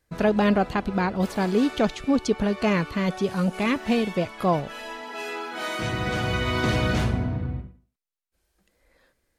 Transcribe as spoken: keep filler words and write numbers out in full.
ត្រូវបានរដ្ឋាភិបាលអូស្ត្រាលីចុះឈ្មោះជាផ្លូវការថាជាអង្គការភេរវករ